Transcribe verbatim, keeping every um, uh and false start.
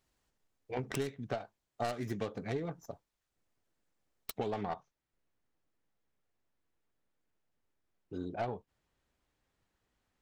وان كليك بتاع اه ايزي باتن، ايوه صح. والله ما اعرف الاول.